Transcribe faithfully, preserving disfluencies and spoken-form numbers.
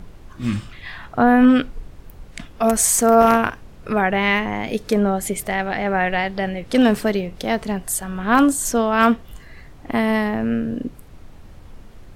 Mm. Um, og så var det ikke nå sist jeg var, jeg var der denne uken, men forrige uke jeg trente sammen med han, så um,